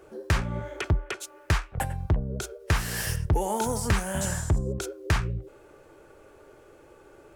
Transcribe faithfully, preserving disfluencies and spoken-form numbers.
Поздно.